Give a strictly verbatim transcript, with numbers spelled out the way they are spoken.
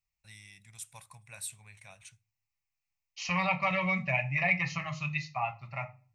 di, di uno sport complesso come il calcio. Sono d'accordo con te, direi che sono soddisfatto. Tra